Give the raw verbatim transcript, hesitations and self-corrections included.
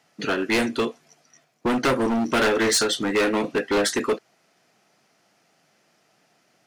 contra el viento, cuenta con un parabrisas mediano de plástico